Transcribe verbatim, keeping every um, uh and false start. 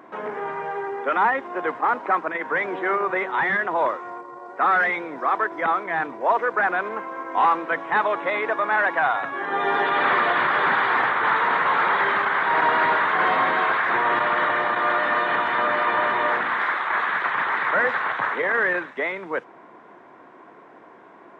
Tonight, the DuPont Company brings you The Iron Horse, starring Robert Young and Walter Brennan on The Cavalcade of America. First, here is Gayne Whitman.